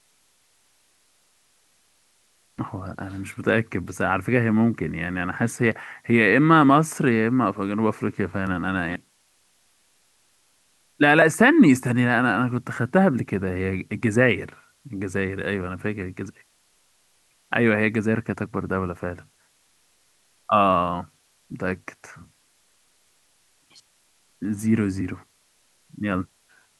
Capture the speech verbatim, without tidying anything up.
هو انا مش متاكد، بس على فكره هي ممكن، يعني انا حاسس هي هي يا اما مصر يا اما في جنوب افريقيا فعلا انا يعني. لا لا استني استني، لا انا انا كنت خدتها قبل كده، هي الجزائر. الجزائر ايوه انا فاكر الجزائر. ايوه هي الجزائر كانت اكبر دوله فعلا. اه متاكد. زيرو زيرو. يلا.